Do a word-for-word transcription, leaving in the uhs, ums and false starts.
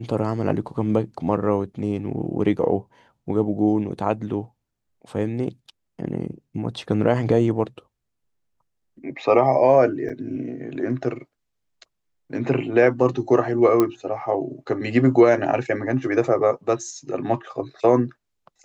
انتر عمل عليكم كامباك مرة واتنين و- ورجعوا وجابوا جون وتعادلوا، فاهمني؟ يعني الماتش كان رايح جاي برضه. بصراحة اه يعني الانتر الانتر لعب برضه كورة حلوة قوي بصراحة، وكان بيجيب اجوان، عارف يعني ما كانش بيدافع ب- بس ده الماتش خلصان